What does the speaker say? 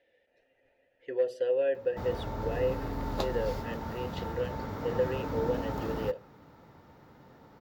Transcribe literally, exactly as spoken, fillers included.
He was survived by his wife Heather and three children, Hilary, Owen and Julia.